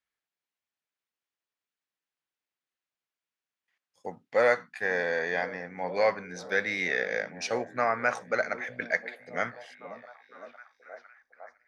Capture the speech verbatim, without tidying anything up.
خُد بالك آه، يعني الموضوع بالنسبة لي آه، مشوّق نوعًا ما، خُد بالك أنا باحب الأكل تمام،